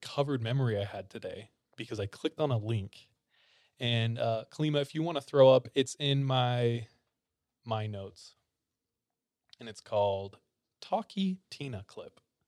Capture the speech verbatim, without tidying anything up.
covered memory I had today because I clicked on a link. And uh, Kalima, if you want to throw up, it's in my my notes. And it's called Talkie Tina Clip.